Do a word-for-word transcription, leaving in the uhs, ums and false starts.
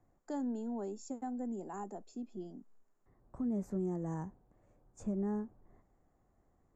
更名为香格里拉的批评。空内松亚拉，且呢，